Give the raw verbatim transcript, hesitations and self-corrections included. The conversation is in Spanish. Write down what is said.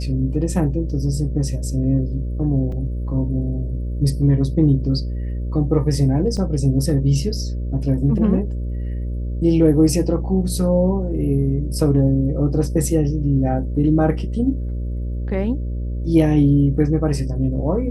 pareció interesante, entonces empecé a hacer como, como mis primeros pinitos con profesionales ofreciendo servicios a través de Ujú. internet. Y luego hice otro curso eh, sobre otra especialidad del marketing Ok. y ahí pues me pareció también, hoy